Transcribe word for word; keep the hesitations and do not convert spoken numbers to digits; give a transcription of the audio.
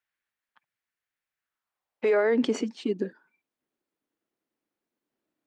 Pior em que sentido?